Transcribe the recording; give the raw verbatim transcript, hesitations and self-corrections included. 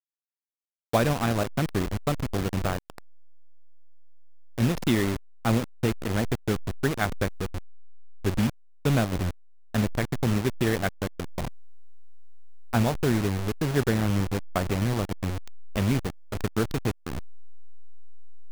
Why don't I like country and some people live in diet? In this series, I want to take a rank of the three aspects of it: the beat, the melody, and the technical music theory aspects of the song. I'm also reading This Is Your Brain on Music by Daniel Levine and Music, A Subversive History.